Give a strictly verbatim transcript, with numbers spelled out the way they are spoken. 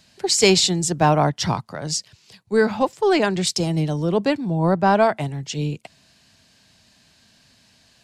conversations about our chakras, we're hopefully understanding a little bit more about our energy